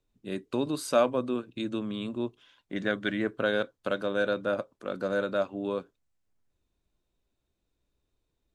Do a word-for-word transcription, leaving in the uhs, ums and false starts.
E aí todo sábado e domingo ele abria para para galera da para galera da rua.